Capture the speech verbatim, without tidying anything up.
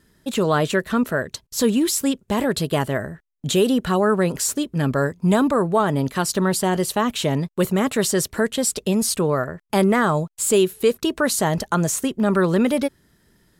Visualize your comfort so you sleep better together. J D Power ranks Sleep Number number one in customer satisfaction with mattresses purchased in-store. And now, save fifty percent on the Sleep Number Limited